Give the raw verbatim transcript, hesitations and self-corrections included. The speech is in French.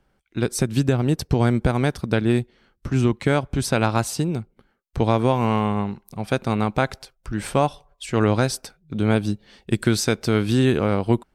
le, cette vie d'ermite pourrait me permettre d'aller plus au cœur, plus à la racine, pour avoir un, en fait, un impact plus fort sur le reste de ma vie. Et que cette vie euh, rec-